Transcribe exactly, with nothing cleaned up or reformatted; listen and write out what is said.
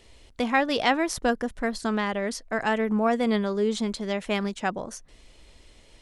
They hardly ever spoke of personal matters or uttered more than an allusion to their family troubles.